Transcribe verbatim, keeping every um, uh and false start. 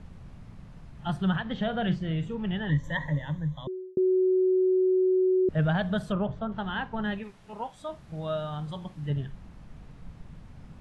اصل محدش هيقدر يسوق من هنا للساحل يا عم انت. يبقى هات بس الرخصه انت معاك وانا هجيب الرخصه وهنظبط الدنيا.